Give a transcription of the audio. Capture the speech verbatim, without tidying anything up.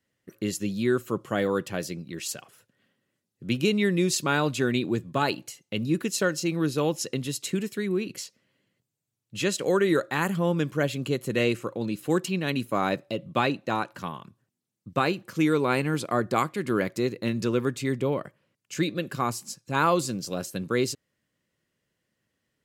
is the year for prioritizing yourself. Begin your new smile journey with Byte, and you could start seeing results in just two to three weeks. Just order your at-home impression kit today for only fourteen ninety-five dollars at byte dot com. Byte clear liners are doctor-directed and delivered to your door. Treatment costs thousands less than braces.